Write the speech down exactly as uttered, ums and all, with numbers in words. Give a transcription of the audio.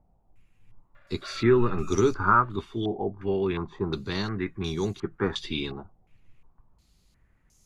Ik fielde in grut haatgefoel opwoljen tsjin de bern dy't myn jonkje pest hiene.